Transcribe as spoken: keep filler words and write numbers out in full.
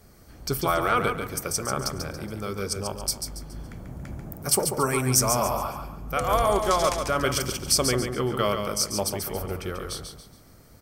To fly around it, because there's a mountain there, even though there's not. That's what brains are. That, oh god, damaged something. Oh god, that's lost me four hundred euros.